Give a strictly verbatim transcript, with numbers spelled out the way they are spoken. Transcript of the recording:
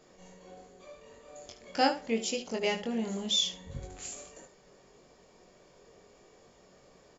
как включить клавиатуру и мышь